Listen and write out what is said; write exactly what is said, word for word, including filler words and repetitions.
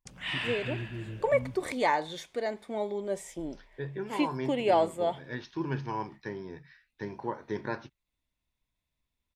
Ver. Como é que tu reages perante um aluno assim? Eu, Fico curiosa. As turmas normalmente têm, têm, têm prática